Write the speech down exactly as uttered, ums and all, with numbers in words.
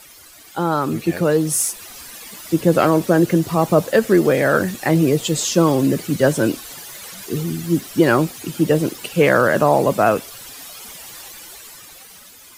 um, okay. because because Arnold Glenn can pop up everywhere, and he has just shown that he doesn't, he, you know, he doesn't care at all about